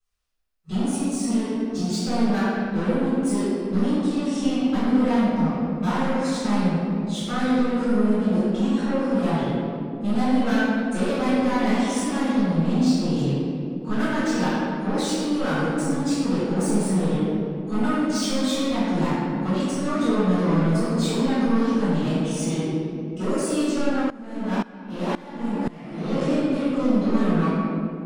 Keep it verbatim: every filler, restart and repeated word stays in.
隣接する自治体はドロビッツ、ノリンキルヒン・アムグラント、バーロフシュタイン、シュパイドルフ及びブッケンホーフである。南はゼーバルダー・ラヒスワルトに面している。この町は公衆にはむっつの地区で構成される。このうち小集落や孤立農場などを除く集落を以下に連起する。行政上の